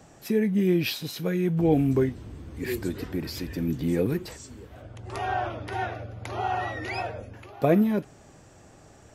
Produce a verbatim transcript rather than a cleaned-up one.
Сергеич со своей бомбой. И что теперь с этим делать? Понятно.